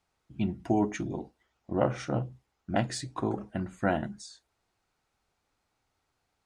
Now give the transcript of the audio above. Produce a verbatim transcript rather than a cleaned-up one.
In Portugal, Russia, Mexico and France.